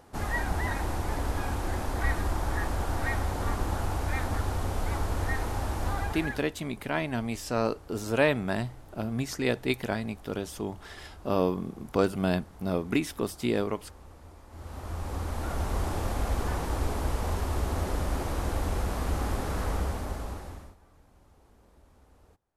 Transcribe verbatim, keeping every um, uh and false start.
Tými tretími krajinami sa zrejme myslia tie krajiny, ktoré sú povedzme v blízkosti Európskej.